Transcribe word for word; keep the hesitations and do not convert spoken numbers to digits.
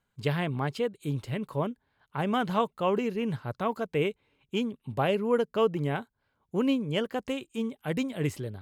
ᱡᱟᱦᱟᱸᱭ ᱢᱟᱪᱮᱫ ᱤᱧ ᱴᱷᱮᱱ ᱠᱷᱚᱱ ᱟᱭᱢᱟ ᱫᱷᱟᱣ ᱠᱟᱹᱣᱰᱤ ᱨᱤᱱ ᱦᱟᱛᱟᱣ ᱠᱟᱛᱮ ᱤᱧ ᱵᱟᱭ ᱨᱩᱣᱟᱹᱲ ᱠᱟᱣᱫᱤᱧᱟ ᱩᱱᱤ ᱧᱮᱞ ᱠᱟᱛᱮ ᱤᱧ ᱟᱹᱰᱤᱧ ᱟᱹᱲᱤᱥ ᱞᱮᱱᱟ ᱾